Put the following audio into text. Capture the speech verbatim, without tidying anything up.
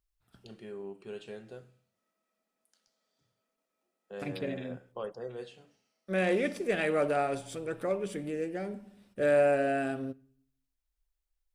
È più, più recente. E Anche... poi te invece? Beh, io ti direi, guarda, sono d'accordo sugli Illegal. Ehm,